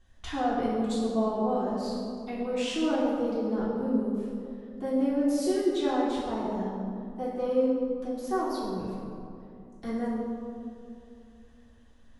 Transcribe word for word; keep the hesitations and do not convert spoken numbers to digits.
tub in which the ball was, and were sure that they did not move, then they would soon judge by them that they themselves were moving, and then